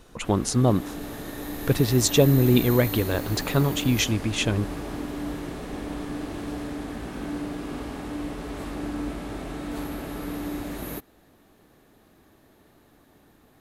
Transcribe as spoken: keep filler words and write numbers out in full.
once a month, but it is generally irregular and cannot usually be shown.